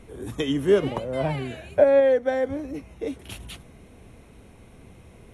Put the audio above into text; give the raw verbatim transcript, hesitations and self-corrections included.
You feel me? Right. Hey, baby.